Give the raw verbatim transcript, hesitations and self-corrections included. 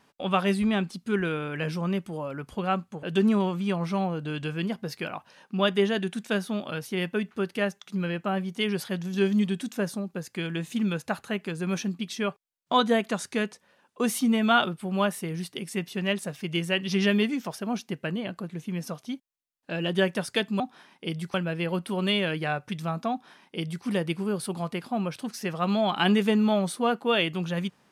On va résumer un petit peu le, la journée pour euh, le programme, pour donner envie aux gens de, de venir, parce que alors moi déjà de toute façon, euh, s'il n'y avait pas eu de podcast, qui ne m'avait pas invité, je serais devenu de toute façon, parce que le film Star Trek The Motion Picture en Director's Cut au cinéma, pour moi c'est juste exceptionnel, ça fait des années, j'ai jamais vu, forcément j'étais pas né hein, quand le film est sorti. Euh, la Director's Cut, moi, et du coup elle m'avait retourné euh, il y a plus de vingt ans, et du coup la découvrir sur grand écran, moi je trouve que c'est vraiment un événement en soi, quoi, et donc j'invite